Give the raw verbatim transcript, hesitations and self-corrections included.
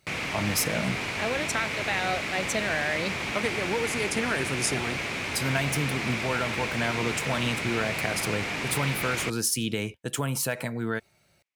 on the sailing? I want to talk about itinerary. Okay, yeah, what was the itinerary for the sailing? So the nineteenth, we boarded on Port Canaveral. The twentieth, we were at Castaway. The twenty-first was a sea day. The twenty-second, we were at